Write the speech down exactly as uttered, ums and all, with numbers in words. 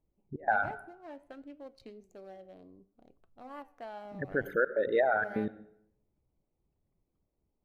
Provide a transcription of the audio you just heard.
I Yeah, guess yeah, some people choose to live in like Alaska I or prefer it. Yeah, I mean, wherever.